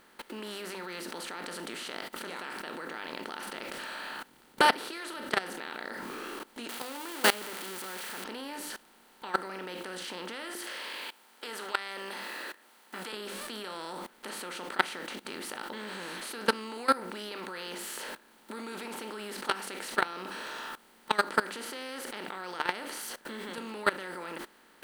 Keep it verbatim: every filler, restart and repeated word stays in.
me using a reusable straw doesn't do shit for yeah. the fact that we're drowning in plastic. But here's what does matter. The only way that these large companies are going to make those changes is when they feel the social pressure to do so. Mm-hmm. So the more we embrace removing single-use plastics from our purchases and our lives, mm-hmm. the more they're going to